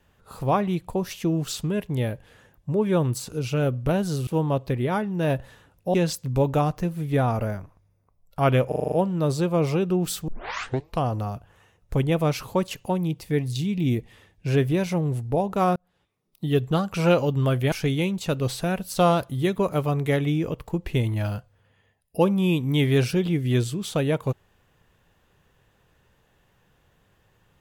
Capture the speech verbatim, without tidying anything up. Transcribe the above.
chwali Kościół w Smyrnie, mówiąc, że bezwzględnie materialne on jest bogaty w wiarę. Ale on nazywa Żydów szatana, ponieważ choć oni twierdzili, że wierzą w Boga, jednakże odmawiają przyjęcia do serca Jego Ewangelii odkupienia. Oni nie wierzyli w Jezusa jako